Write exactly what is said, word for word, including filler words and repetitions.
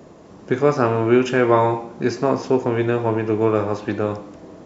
because I'm wheelchair bound it's not so convenient for me to go to the hospital